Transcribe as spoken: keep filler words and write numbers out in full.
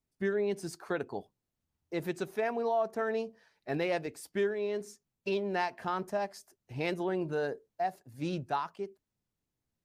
experience is critical. If it's a family law attorney and they have experience in that context, handling the F V docket,